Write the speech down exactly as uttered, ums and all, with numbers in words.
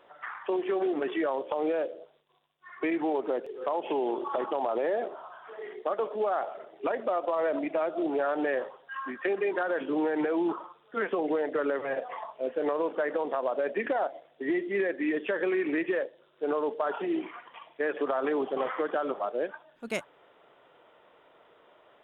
中小部မရှိအောင်ဆောင်ရွက်ပေးဖို့အတွက်တောင်းဆိုတိုက်တွန်းပါတယ်နောက်တစ်ခုကလိုက်ပါသွားတဲ့မိသားစုများနဲ့ဒီထိန်းသိမ်းထားတဲ့လူငယ်တွေတွေ့ဆုံခွင့်အတွက်လည်းပဲကျွန်တော်တို့တိုက်တွန်းထားပါတယ်အဓိကအရေးကြီးတဲ့ဒီအချက်ကလေး၄ချက်ကျွန်တော်တို့ပါရှိတဲ့ဆိုတာလေးကိုကျွန်တော်ပြောကြားလိုပါတယ်ဟုတ်ကဲ့